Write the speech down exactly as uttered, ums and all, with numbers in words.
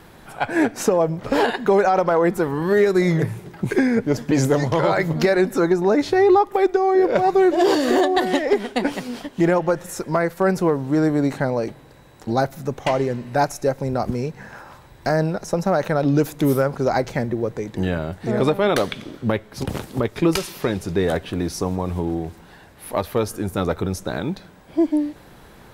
So I'm going out of my way to really just piece them off. Get into it because like, Shay, lock my door, your mother. Go away. You know, but my friends who are really, really kind of like life of the party, and that's definitely not me. And sometimes I cannot live through them because I can't do what they do. Yeah, because I find out that my, my closest friend today actually is someone who, at first instance, I couldn't stand.